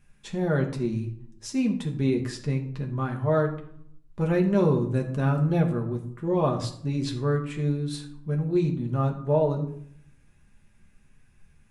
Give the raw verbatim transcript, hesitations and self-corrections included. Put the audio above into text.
Charity seemed to be extinct in my heart, but I know that thou never withdrawest these virtues when we do not voluntarily